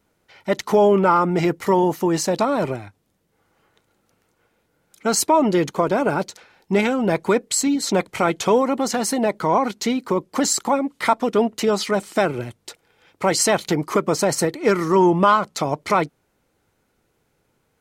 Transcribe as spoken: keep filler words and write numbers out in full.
Et quo nam mihi pro fuis et aere? Respondid quod erat, nihil nec ipsis nec praetoribus esse nec orti quo quisquam caput unctius referet, praesertim quibus esset irrumator prae.